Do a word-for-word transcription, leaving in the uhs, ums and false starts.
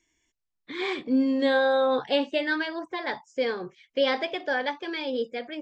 No, es que no me gusta la acción. Fíjate que todas las que me dijiste al principio